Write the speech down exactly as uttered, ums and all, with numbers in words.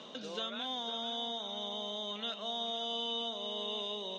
زمان